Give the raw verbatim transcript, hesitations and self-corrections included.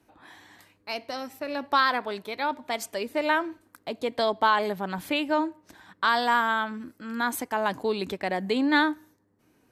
Ε, το θέλω πάρα πολύ καιρό, από πέρσι το ήθελα και το πάλευα να φύγω, αλλά να είσαι καλά κούλη και καραντίνα.